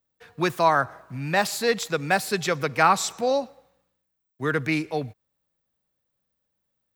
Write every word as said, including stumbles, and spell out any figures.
with our message, the message of the gospel. We're to be obedient.